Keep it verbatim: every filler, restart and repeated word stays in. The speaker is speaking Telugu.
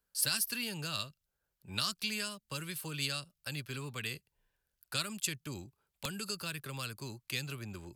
శాస్త్రీయంగా నాక్లియా పర్విఫోలియా అని పిలువబడే కరమ్ చెట్టు పండుగ కార్యక్రమాలకు కేంద్ర బిందువు.